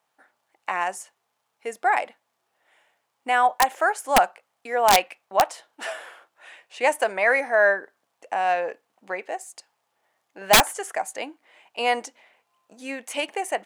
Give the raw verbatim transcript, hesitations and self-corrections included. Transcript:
as his bride. Now, at first look, you're like, what? She has to marry her uh, rapist? That's disgusting. And you take this at